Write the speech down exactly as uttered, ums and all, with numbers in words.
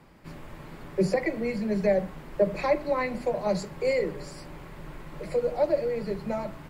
The second reason is that the pipeline for us is, for the other areas it's not